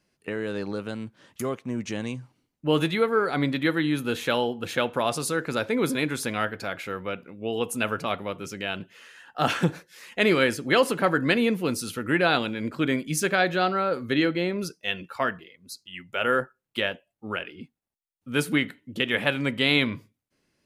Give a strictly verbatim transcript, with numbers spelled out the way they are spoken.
area they live in. York, New Guinea. Well, did you ever, I mean, did you ever use the shell, the shell processor? Because I think it was an interesting architecture, but well, let's never talk about this again. Uh, anyways, we also covered many influences for Grid Island, including isekai genre, video games, and card games. You better get ready. This week, get your head in the game.